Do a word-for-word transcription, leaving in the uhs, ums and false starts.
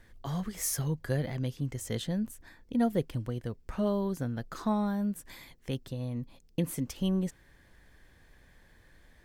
always so good at making decisions. You know, they can weigh the pros and the cons. They can instantaneously